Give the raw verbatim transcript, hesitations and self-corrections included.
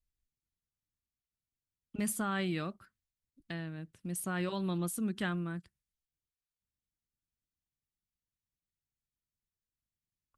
Mesai yok. Evet, mesai olmaması mükemmel.